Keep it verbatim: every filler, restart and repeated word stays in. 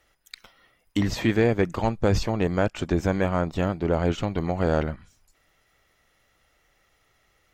Il suivait avec grande passion les matchs des Amérindiens de la région de Montréal.